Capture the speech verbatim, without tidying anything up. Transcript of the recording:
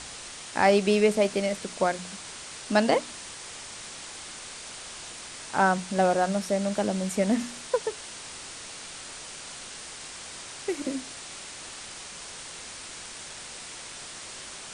Ahí vives, ahí tienes tu cuarto. ¿Mande? Ah, la verdad no sé, nunca lo mencionan.